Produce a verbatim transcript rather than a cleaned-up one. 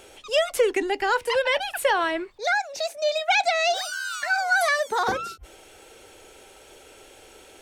You two can look after them any time. Lunch is nearly ready. Oh, hello, Podge.